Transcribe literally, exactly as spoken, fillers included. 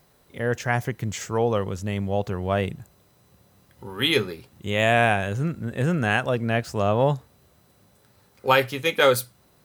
air traffic controller was named Walter White. Really? Yeah, isn't isn't that like next level? Like, you think that was